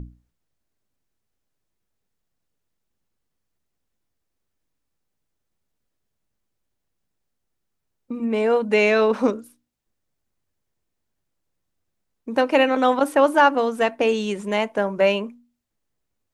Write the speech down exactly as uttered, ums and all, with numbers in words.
Meu Deus. Então, querendo ou não, você usava os E P Is, né, também.